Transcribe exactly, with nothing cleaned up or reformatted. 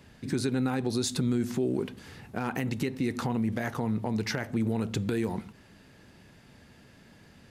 because it enables us to move forward uh, and to get the economy back on, on the track we want it to be on.